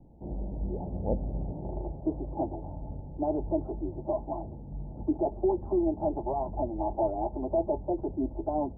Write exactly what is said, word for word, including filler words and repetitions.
What? This is Temple. Now the centrifuge is offline. We've got four trillion tons of rock hanging off our ass, and without that centrifuge, the balance